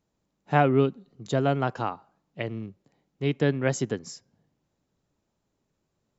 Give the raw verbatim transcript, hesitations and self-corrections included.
Haig Road, Jalan Lekar and Nathan Residences